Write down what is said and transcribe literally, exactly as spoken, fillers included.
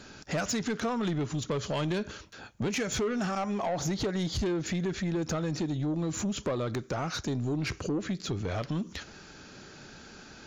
Herzlich willkommen, liebe Fußballfreunde. Wünsche erfüllen haben auch sicherlich viele, viele talentierte junge Fußballer gedacht, den Wunsch, Profi zu werden.